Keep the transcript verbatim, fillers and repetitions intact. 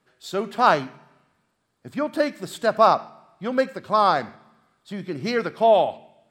so tight, if you'll take the step up, you'll make the climb so you can hear the call.